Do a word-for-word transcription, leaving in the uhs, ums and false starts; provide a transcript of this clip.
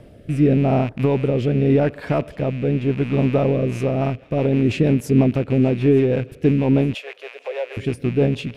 Wizję na wyobrażenie, jak chatka będzie wyglądała za parę miesięcy. Mam taką nadzieję w tym momencie, kiedy pojawią się studenci,